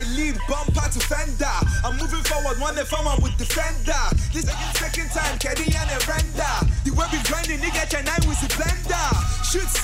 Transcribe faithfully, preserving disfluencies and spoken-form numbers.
Lead bumper to fender. I'm moving forward, one if I'm with defender. This second time, Keddy and a render. The way we grinding, nigga, can I with the blender. Shoot.